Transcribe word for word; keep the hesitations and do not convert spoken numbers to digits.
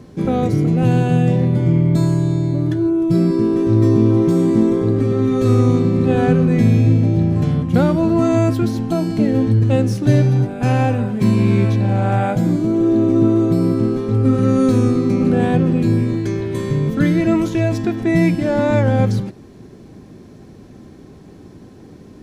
Cross the line. Ooh, Natalie, troubled words were spoken and slipped out of reach. Ah, ooh, ooh, Natalie, freedom's just a figure of speech.